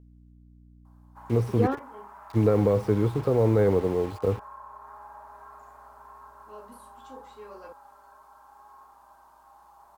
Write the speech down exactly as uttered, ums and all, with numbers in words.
Nasıl Yani bir isimden bahsediyorsun, tam anlayamadım o yüzden. valla bir- birçok şey olabilir.